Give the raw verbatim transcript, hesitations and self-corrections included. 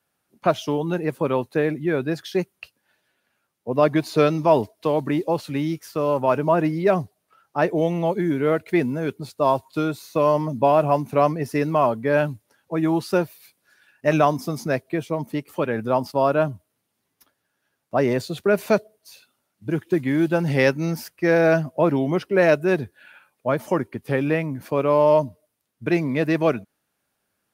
personer i forhold til jødisk skikk. Og da Guds sønn valgte å bli oss lik, så var det Maria, ei ung og urørt kvinne uten status, som bar han fram i sin mage, og Josef, en landsensnekker som fikk foreldreansvaret. Da Jesus ble født, brukte Gud en hedensk og romersk leder og en folketelling for å bringe de vordene